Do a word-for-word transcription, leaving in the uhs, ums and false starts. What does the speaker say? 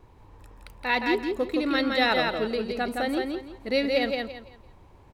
aadi ko Kilimanjaro to leydi Tanzanie rewi hen